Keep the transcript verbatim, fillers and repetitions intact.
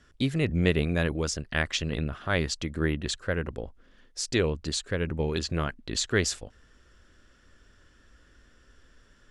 Even admitting that it was an action in the highest degree discreditable, still discreditable is not disgraceful.